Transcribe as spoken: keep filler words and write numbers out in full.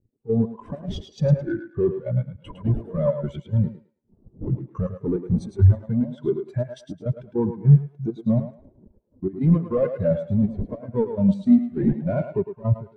For Christ-centered programming twenty-four hours a day, would you prayerfully consider helping us with a tax-deductible gift this month? Redeemer Broadcasting is a five oh one c three, not-for-profit